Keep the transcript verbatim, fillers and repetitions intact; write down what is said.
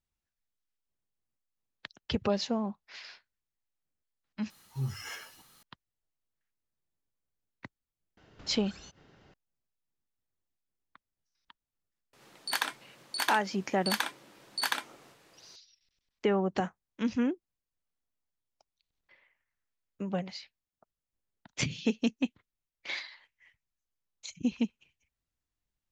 ¿Qué pasó? Sí. Ah, sí, claro. De Bogotá. Ujú. Bueno, sí. Sí. Sí.